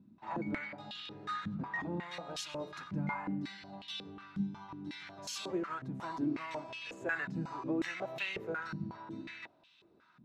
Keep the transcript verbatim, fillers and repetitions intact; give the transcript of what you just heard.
I hold myself to die. So we wrote to friends and home, I sent it to who owed in my favor.